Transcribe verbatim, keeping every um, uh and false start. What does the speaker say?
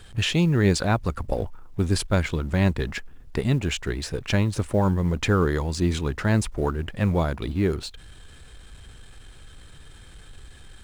Machinery is applicable, with this special advantage, to industries that change the form of materials easily transported and widely used.